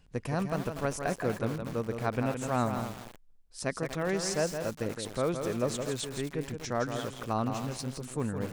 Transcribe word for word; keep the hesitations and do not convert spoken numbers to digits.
The camp and the press echoed them, though the cabinet frowned. Secretaries said that they exposed the illustrious speaker to charges of clownishness and buffoonery.